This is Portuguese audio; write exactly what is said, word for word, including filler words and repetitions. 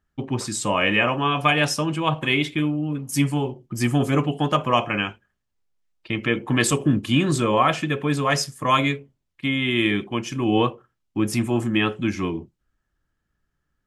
por si só. Ele era uma variação de War três que o desenvol... desenvolveram por conta própria, né? Quem pe- começou com Ginzo, eu acho, e depois o Ice Frog que continuou o desenvolvimento do jogo.